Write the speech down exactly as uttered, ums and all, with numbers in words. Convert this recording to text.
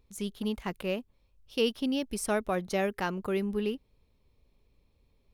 যিখিনি থাকে সেইখিনিয়ে পিছৰ পৰ্য্যায়ৰ কাম কৰিম বুলি